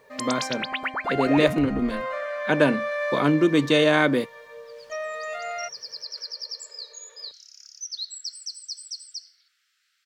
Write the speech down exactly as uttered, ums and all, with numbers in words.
basal ede lefno dumen adan ko andube jeyaabe